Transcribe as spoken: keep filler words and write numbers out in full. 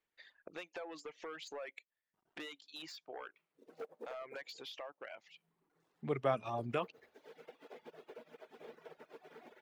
I think that was the first like big esport um, next to StarCraft. What about Omda?